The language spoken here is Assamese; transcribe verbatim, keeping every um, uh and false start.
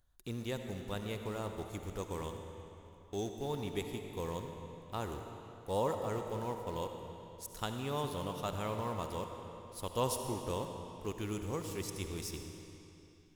ইণ্ডিয়া কোম্পানীয়ে কৰা বশীভূতকৰণ, ঔপনিৱেশিককৰণ আৰু কৰ আৰোপণৰ ফলত স্থানীয় জনসাধাৰণৰ মাজত স্বতঃস্ফূৰ্ত প্ৰতিৰোধৰ সৃষ্টি হৈছিল।